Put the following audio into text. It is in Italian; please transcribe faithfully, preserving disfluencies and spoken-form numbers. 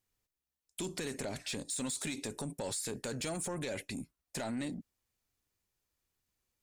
Tutte le tracce sono scritte e composte da John Fogerty, tranne